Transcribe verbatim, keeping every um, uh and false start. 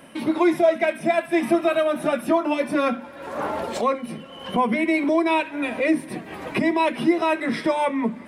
Ich begrüße euch ganz herzlich zu unserer Demonstration heute. Und vor wenigen Monaten ist Kemal Kiran gestorben.